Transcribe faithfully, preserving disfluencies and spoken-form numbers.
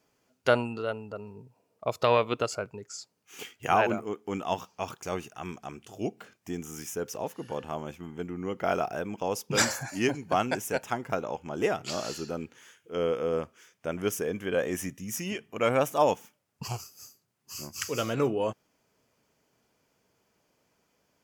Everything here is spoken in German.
dann, dann, dann auf Dauer wird das halt nichts. Ja, und, und auch, auch glaube ich, am, am Druck, den sie sich selbst aufgebaut haben. Ich meine, wenn du nur geile Alben rausbringst, irgendwann ist der Tank halt auch mal leer. Ne? Also dann, äh, dann wirst du entweder A C D C oder hörst auf. Ja. Oder Manowar.